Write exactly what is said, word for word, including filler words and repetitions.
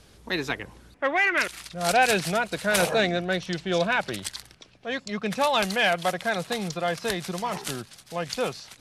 Wait a second. Hey, wait a minute! Now, that is not the kind of thing that makes you feel happy. Now, you, you can tell I'm mad by the kind of things that I say to the monster, like this.